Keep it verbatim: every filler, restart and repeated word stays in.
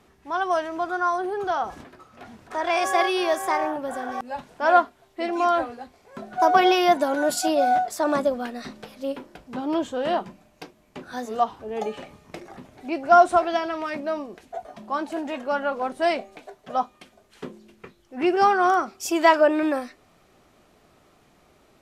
मलाई भजन बजाउन आउँछ नि त तर यसरी यो सारङ्गी बजाउने तर फेरि म तपाईले यो धनुष समातेको भएन फेरि धनुष हो यो हजुर ल रेडी गीत गाऊ सबैजना म एकदम कन्सन्ट्रेट गरेर गर्छु है ल गीत गाउ न सिधा गर्नु न